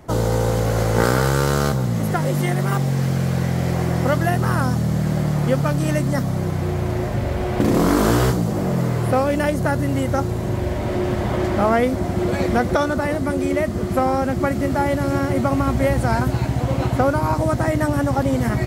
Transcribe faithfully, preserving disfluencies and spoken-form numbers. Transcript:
Stuck yung steering up. Problema, yung panggilid niya. So inayos natin dito. Okay, nagtono tayo ng panggilid. So nagpalit din tayo ng uh, ibang mga piyesa. So nakakuha tayo ng ano kanina.